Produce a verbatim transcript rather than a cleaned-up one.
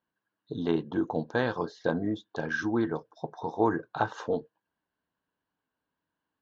Les deux compères s'amusent à jouer leur propre rôle à fond.